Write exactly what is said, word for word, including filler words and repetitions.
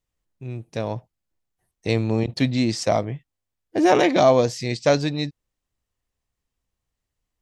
Então, tem muito disso, sabe? Mas é legal, assim, os Estados Unidos.